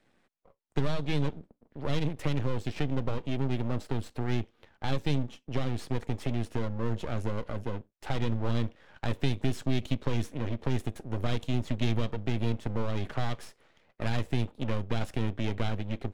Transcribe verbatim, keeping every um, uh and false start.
they're all getting right. Tannehill is distributing the ball evenly amongst those three. I think Jonnu Smith continues to emerge as a as a tight end one. I think this week he plays, you know, he plays the, the Vikings, who gave up a big game to Mariah Cox, and I think, you know, that's going to be a guy that you can